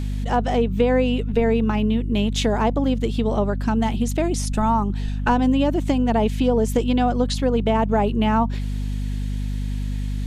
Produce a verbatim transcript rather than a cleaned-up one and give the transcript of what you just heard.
of a very, very minute nature. I believe that he will overcome that. He's very strong. Um, and the other thing that I feel is that, you know, it looks really bad right now.